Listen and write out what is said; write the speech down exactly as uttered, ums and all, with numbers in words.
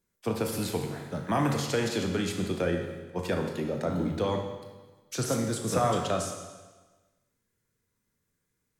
Trochę w cudzysłowie. Tak. Mamy to szczęście, że byliśmy tutaj ofiarą takiego ataku mm. i to... Przestali dyskutować. Cały czas